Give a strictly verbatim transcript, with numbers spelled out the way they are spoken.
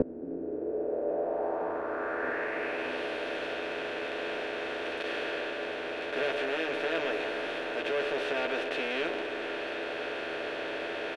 Good afternoon, family. A joyful Sabbath to you.